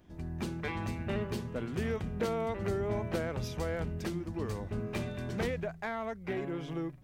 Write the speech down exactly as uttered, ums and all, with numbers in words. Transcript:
There lived a girl that I swear to the world made the alligators look